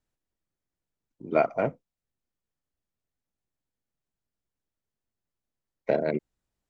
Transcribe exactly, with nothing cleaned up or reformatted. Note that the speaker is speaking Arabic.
لا. تمام.